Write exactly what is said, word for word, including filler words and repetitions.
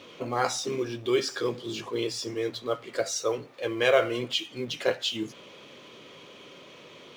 O máximo de dois campos de conhecimento na aplicação é meramente indicativo.